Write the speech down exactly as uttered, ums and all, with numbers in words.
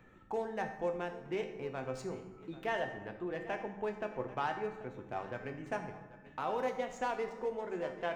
con la forma de evaluación, y cada asignatura está compuesta por varios resultados de aprendizaje. Ahora ya sabes cómo redactar